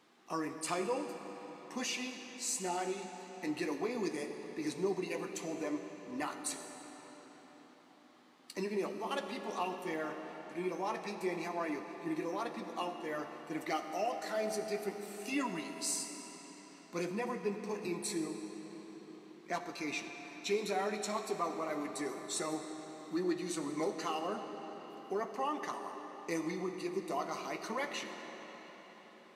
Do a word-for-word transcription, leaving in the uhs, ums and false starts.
are entitled, pushy, snotty, and get away with it because nobody ever told them not to. And you're gonna get a lot of people out there, you're gonna get a lot of people, Danny, how are you? You're gonna get a lot of people out there that have got all kinds of different theories, but have never been put into application. James, I already talked about what I would do. So we would use a remote collar or a prong collar, and we would give the dog a high correction.